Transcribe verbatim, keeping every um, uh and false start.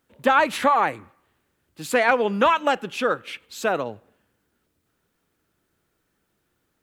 Die trying to say, I will not let the church settle